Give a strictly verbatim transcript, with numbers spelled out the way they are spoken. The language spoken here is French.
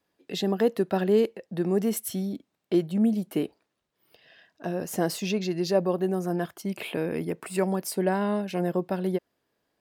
J'aimerais te parler de modestie et d'humilité. Heu, c'est un sujet que j'ai déjà abordé dans un article, heu, il y a plusieurs mois de cela, j'en ai reparlé il y a